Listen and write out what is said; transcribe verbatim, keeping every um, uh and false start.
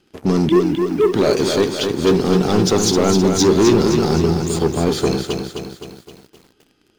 Man den Doppler-Effekt, wenn ein Einsatzwagen mit Sirene an einem vorbeifährt.